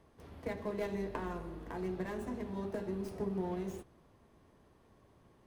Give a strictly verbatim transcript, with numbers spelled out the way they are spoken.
Te acolhe a, a, a lembrança remota de uns pulmões